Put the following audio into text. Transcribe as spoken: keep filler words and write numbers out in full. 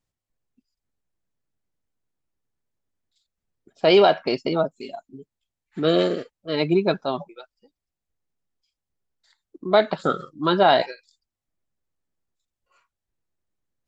सही बात कही, सही बात कही आपने। मैं एग्री करता हूँ आपकी बात से। बट हाँ, मजा आएगा।